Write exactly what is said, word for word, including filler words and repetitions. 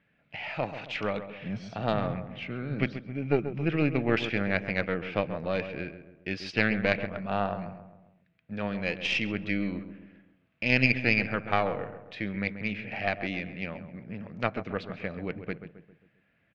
Hell of a drug. Yes, um, it sure is. But the, the, literally the worst feeling I think I've ever felt in my life is, is staring back at my mom, knowing that she would do anything in her power to make me happy, and you know, you know, not that the rest of my family wouldn't, but